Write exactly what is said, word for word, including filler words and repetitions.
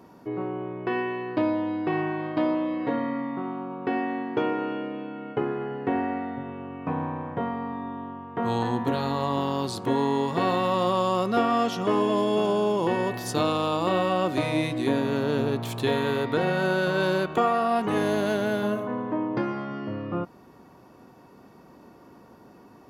Obraz Boha nášho Otca vidieť v Tebe, Pane.